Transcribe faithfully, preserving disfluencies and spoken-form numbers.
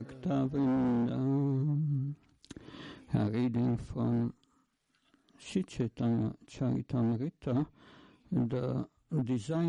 Bhaktavinda. A reading from Sri Chaitanya Charitamrita, the design